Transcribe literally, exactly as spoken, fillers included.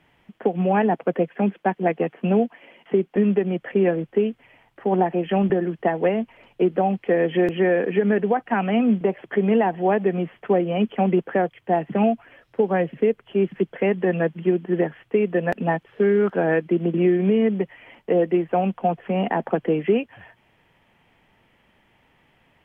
Pour moi, la protection du parc La Gatineau, c'est une de mes priorités pour la région de l'Outaouais. Et donc, euh, je, je, je me dois quand même d'exprimer la voix de mes citoyens qui ont des préoccupations pour un site qui est si près de notre biodiversité, de notre nature, euh, des milieux humides, euh, des zones qu'on tient à protéger.